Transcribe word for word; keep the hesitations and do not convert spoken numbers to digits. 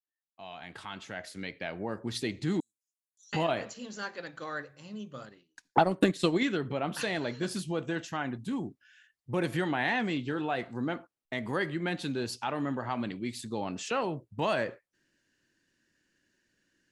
uh, and contracts to make that work, which they do. But that team's not going to guard anybody. I don't think so either. But I'm saying, like, this is what they're trying to do. But if you're Miami, you're like, remember, and Greg, you mentioned this, I don't remember how many weeks ago on the show, but